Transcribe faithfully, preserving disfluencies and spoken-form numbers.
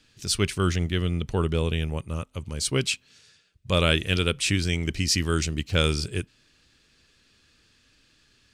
the Switch version, given the portability and whatnot of my Switch. But I ended up choosing the P C version because it